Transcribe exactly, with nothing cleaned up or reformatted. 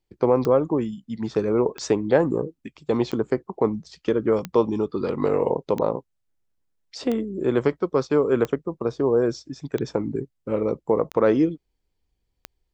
tomando algo y, y mi cerebro se engaña de que ya me hizo el efecto cuando ni siquiera lleva dos minutos de haberme tomado. Sí, el efecto placebo, el efecto placebo es, es interesante, la verdad. Por, por ahí